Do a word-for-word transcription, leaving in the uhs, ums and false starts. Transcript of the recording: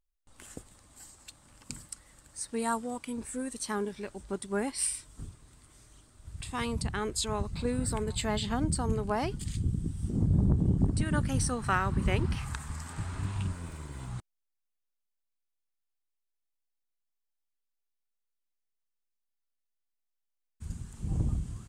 So we are walking through the town of Little Budworth, trying to answer all the clues on the treasure hunt on the way. Doing okay so far, we think.